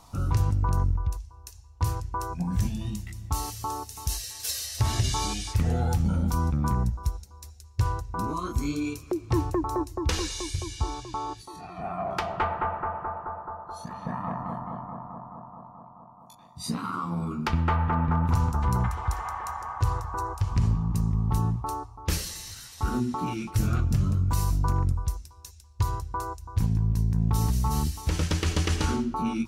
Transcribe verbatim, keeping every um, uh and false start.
Movie. Sound. Sound. Anti-Körper. Anti-Körper.